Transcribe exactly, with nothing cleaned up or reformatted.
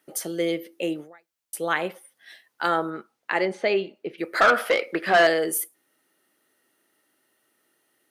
to live a righteous life. Um, I didn't say if you're perfect, because